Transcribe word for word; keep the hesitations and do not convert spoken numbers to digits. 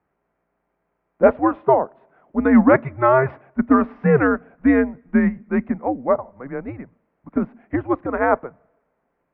That's where it starts. When they recognize that they're a sinner, then they, they can, oh, wow, maybe I need him. Because here's what's going to happen.